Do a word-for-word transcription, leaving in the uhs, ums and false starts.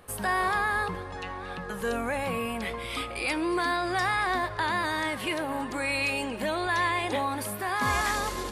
Stop the rain in my life. You bring the light. Wanna stop